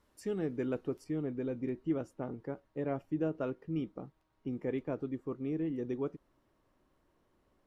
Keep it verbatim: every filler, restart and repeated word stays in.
La gestione dell'attuazione della direttiva stanca era affidata al C N I P A, incaricato di fornire gli adeguati